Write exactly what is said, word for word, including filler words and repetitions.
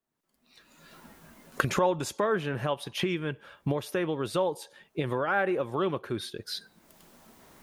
Controlled dispersion helps achieving more stable results in variety of room acoustics.